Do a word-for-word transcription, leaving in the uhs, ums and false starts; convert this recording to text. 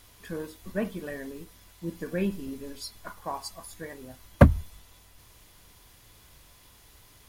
tours regularly with the Radiators across Australia.